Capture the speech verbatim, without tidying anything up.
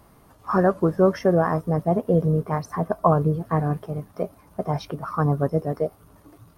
حالا بزرگ شد و از نظر علمی در سطح عالی قرار گرفته و تشکیل خانواده داده.